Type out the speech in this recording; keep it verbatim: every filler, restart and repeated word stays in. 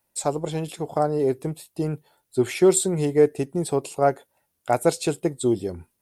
салбар шинжлэх ухааны эрдэмтдийн зөвшөөрсөн хийгээд тэдний судалгааг газарчилдаг зүйл юм.